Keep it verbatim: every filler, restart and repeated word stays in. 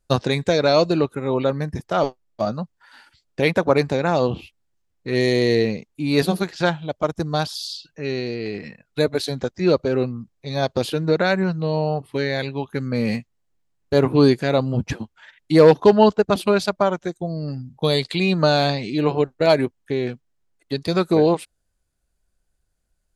Los treinta grados de lo que regularmente estaba, ¿no? Treinta cuarenta grados. Eh, y eso fue quizás la parte más eh, representativa, pero en, en adaptación de horarios no fue algo que me perjudicara mucho. ¿Y a vos cómo te pasó esa parte con, con el clima y los horarios? Que yo entiendo que Pues, vos